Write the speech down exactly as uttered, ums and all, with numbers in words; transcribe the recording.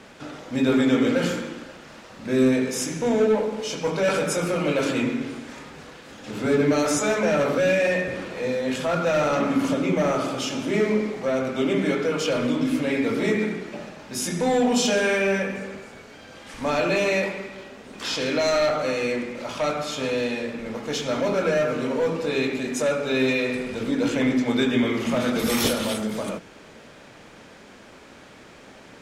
מדוד המלך, בסיפור שפותח את ספר מלכים, ולמעשה מהווה אחד המבחנים החשובים והגדולים ביותר שעמדו בפני דוד, בסיפור שמעלה שאלה אחת שנבקש לעמוד עליה ולראות כיצד דוד אכן מתמודד עם המבחן הגדול שעמד בפניו.